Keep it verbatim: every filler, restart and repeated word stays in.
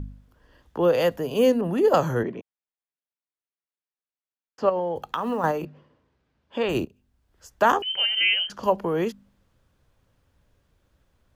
But at the end, we are hurting. So I'm like, hey, stop this corporation.